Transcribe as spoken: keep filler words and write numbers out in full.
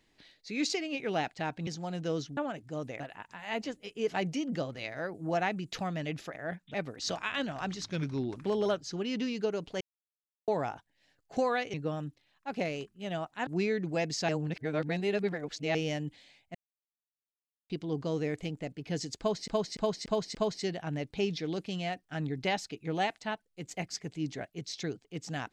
So you're sitting at your laptop and is one of those, I don't want to go there, but I, I just, if I did go there, would I be tormented forever? So I don't know, I'm just going to Google it. Blah, blah, blah. So what do you do? You go to a place, Quora. Quora, and you're going, okay, you know, a weird website, and people who go there think that because it's posted, posted, posted, posted, posted on that page you're looking at on your desk at your laptop, it's ex cathedra. It's truth. It's not.